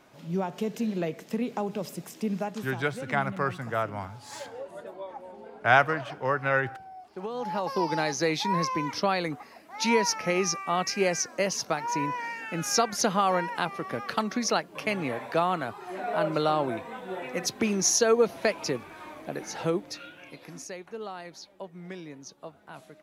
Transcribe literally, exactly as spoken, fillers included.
You are getting like three out of sixteen. That is You're just the kind of person God wants. Average, ordinary. The World Health Organization has been trialing G S K's R T S S vaccine in sub-Saharan Africa, countries like Kenya, Ghana and Malawi. It's been so effective that it's hoped it can save the lives of millions of Africans.